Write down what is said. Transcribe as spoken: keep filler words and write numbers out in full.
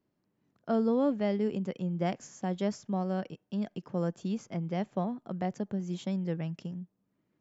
a lower value in the index suggests smaller inequalities and therefore a better position in the ranking